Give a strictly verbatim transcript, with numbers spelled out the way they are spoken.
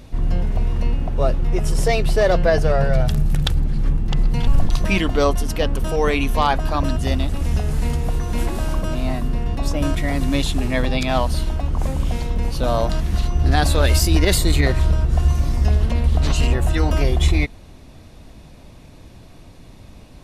But it's the same setup as our uh, Peterbilt. It's got the four eighty-five Cummins in it, and same transmission and everything else. So, and that's what I see. This is your this is your fuel gauge here.